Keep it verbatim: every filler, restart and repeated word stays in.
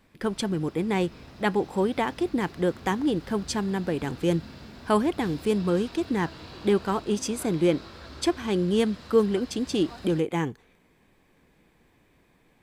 không trăm mười một đến nay, Đảng bộ khối đã kết nạp được tám nghìn không trăm năm mươi bảy đảng viên. Hầu hết đảng viên mới kết nạp đều có ý chí rèn luyện, chấp hành nghiêm cương lĩnh chính trị, điều lệ Đảng,